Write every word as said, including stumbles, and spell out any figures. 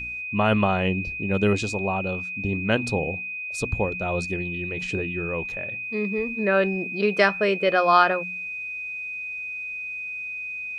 my mind, you know, there was just a lot of the mental support that I was giving you to make sure that you're okay. Mm-hmm. No, you definitely did a lot of